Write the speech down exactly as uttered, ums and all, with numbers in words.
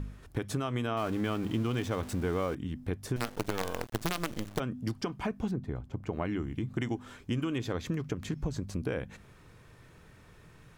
베트남이나 아니면 인도네시아 같은 데가 이 베트남, 저, 베트남은 일단 육 점 팔 퍼센트예요. 접종 완료율이. 그리고 인도네시아가 십육 점 칠 퍼센트인데